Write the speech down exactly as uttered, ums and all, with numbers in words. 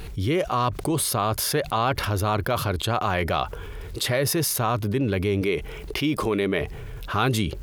یہ آپ کو سات سے آٹھ ہزار کا خرچہ آئے گا، چھ سے سات دن لگیں گے ٹھیک ہونے میں۔ ہاں جی